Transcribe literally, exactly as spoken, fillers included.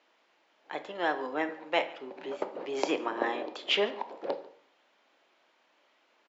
I think I will went back to vis~ visit my teacher